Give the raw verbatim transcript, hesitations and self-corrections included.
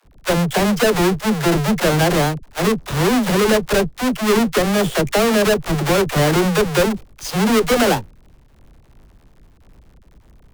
पंचांच्या भोवती गर्दी करणाऱ्या आणि फाऊल झालेल्या प्रत्येक वेळी त्यांना सतावणाऱ्या फुटबॉल खेळाडूंबद्दल चीड येते मला.